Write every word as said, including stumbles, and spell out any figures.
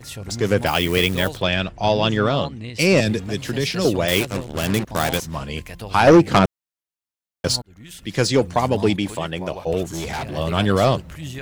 risk of evaluating their plan all on your own, and the traditional way of lending private money, highly con- because you'll probably be funding the whole rehab loan on your own.